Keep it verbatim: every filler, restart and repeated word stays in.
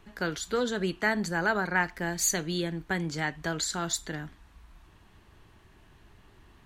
que els dos habitants de la barraca s'havien penjat del sostre.